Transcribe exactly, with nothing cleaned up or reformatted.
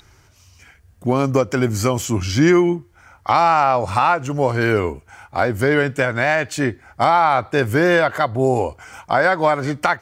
Quando a televisão surgiu, ah, o rádio morreu. Aí veio a internet, ah, a T V acabou. Aí agora a gente está